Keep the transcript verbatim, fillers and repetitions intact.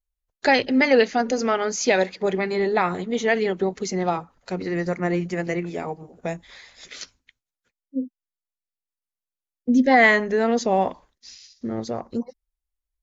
Ca- È meglio che il fantasma non sia perché può rimanere là, invece l'alieno prima o poi se ne va, capito? Deve tornare, deve andare via comunque. Dipende, non lo so. Non lo so.